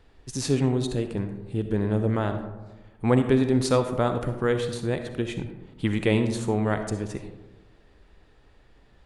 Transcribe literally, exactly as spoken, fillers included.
His decision was taken. He had been another man, and when he busied himself about the preparations for the expedition, he regained his former activity.